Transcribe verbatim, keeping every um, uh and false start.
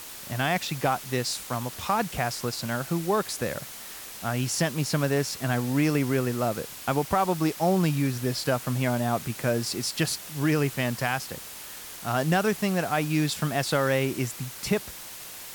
And I actually got this from a podcast listener who works there. Uh, he sent me some of this, and I really, really love it. I will probably only use this stuff from here on out because it's just really fantastic. Uh, another thing that I use from S R A is the tip